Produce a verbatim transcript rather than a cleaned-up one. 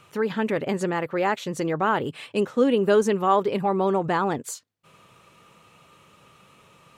three hundred enzymatic reactions in your body, including those involved in hormonal balance.